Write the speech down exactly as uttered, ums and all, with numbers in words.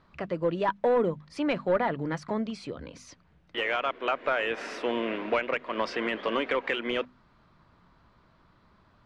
Categoría oro, si mejora algunas condiciones. Llegar a plata es un buen reconocimiento, ¿no? Y creo que el mío